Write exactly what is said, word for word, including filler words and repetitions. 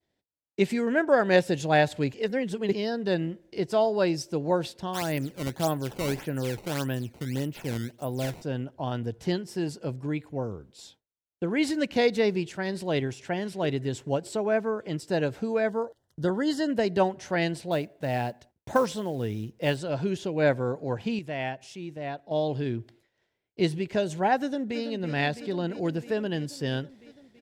If you remember our message last week, it brings me to the end, and it's always the worst time in a conversation or a sermon to mention a lesson on the tenses of Greek words. The reason the K J V translators translated this whatsoever instead of whoever, the reason they don't translate that personally as a whosoever or he that, she that, all who, is because rather than being in the masculine or the feminine sense,